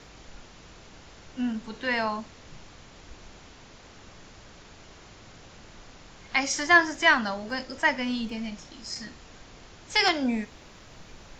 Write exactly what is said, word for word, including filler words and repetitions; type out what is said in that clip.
嗯，不对哦。哎，实际上是这样的，我跟再给你一点点提示，这个女